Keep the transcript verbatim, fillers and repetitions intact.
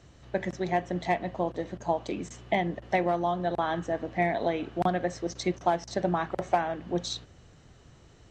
because we had some technical difficulties, and they were along the lines of apparently one of us was too close to the microphone, which